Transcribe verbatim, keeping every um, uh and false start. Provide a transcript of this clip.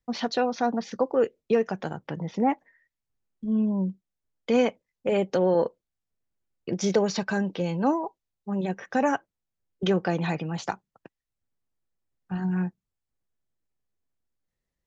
社長さんがすごく良い方だったんですね。うん。で、えっと、自動車関係の翻訳から業界に入りました。あー